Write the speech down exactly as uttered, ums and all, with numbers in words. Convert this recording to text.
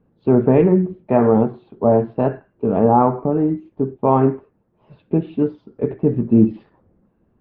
Surveillance cameras were set to allow police to point suspicious activities.